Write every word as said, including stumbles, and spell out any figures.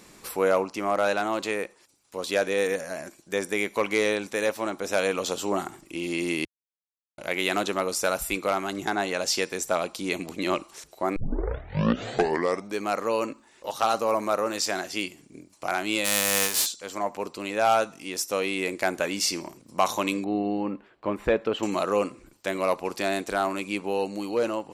Fue a última hora de la noche, pues ya de, desde que colgué el teléfono empecé a ver los Osasuna. Y aquella noche me acosté a las cinco de la mañana y a las siete estaba aquí en Buñol. Cuando hablar de marrón, ojalá todos los marrones sean así. Para mí es, es una oportunidad y estoy encantadísimo. Bajo ningún concepto es un marrón. Tengo la oportunidad de entrenar a un equipo muy bueno.